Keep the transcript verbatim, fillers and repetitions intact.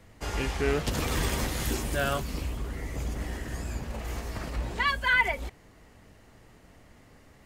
You sure? No.